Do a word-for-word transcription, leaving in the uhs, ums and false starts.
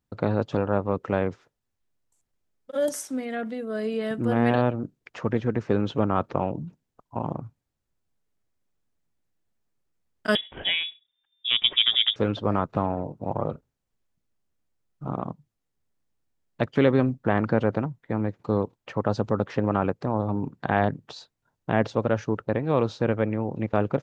कैसा चल रहा है वर्क लाइफ? बस मेरा भी वही है, पर मैं मेरा। यार छोटी छोटी फिल्म्स बनाता हूँ। और फिल्म्स बनाता हूँ और एक्चुअली अभी हम प्लान कर रहे थे ना कि हम एक छोटा सा प्रोडक्शन बना लेते हैं और हम एड्स एड्स वगैरह शूट करेंगे और उससे रेवेन्यू निकाल कर